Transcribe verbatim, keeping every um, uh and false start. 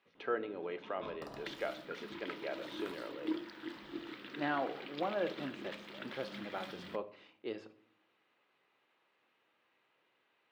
turning away from it in disgust because it's going to get us sooner or later. Now, one of the things that's interesting about this book is